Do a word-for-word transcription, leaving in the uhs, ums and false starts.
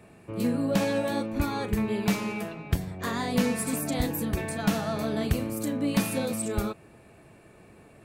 You were a part of me. I used to stand so tall. I used to be so strong.